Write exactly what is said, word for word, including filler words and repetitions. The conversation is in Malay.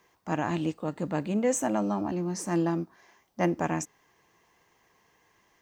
para ahli keluarga baginda sallallahu alaihi wasallam dan para